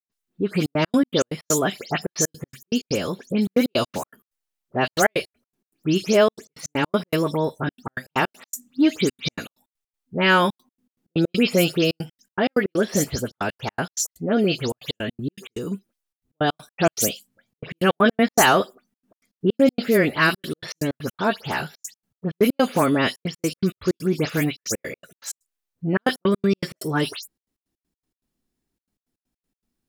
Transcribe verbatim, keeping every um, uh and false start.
You can now enjoy select episodes of Details in video form. That's right, Details is now available on ARCAP's YouTube channel. Now, you may be thinking, I already listened to the podcast, no need to watch it on YouTube. Well, trust me, if you don't want to miss out, even if you're an avid listener of the podcast, the video format is a completely different experience. Not only is it like